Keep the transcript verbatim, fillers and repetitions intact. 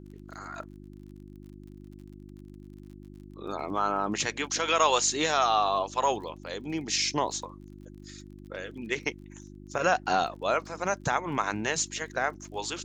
ما انا مش هجيب شجره واسقيها فراوله، فاهمني؟ مش ناقصه، فاهمني؟ فلا. وأنا- فانا التعامل مع الناس بشكل عام في وظيفتي